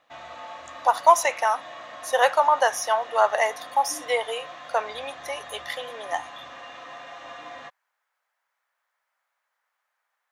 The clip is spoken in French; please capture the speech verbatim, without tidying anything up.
Par conséquent, ces recommandations doivent être considérées comme limitées et préliminaires.